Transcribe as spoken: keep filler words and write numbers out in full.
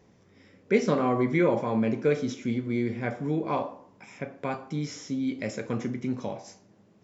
based on our review of our medical history we have ruled out Hepatitis C as a contributing cause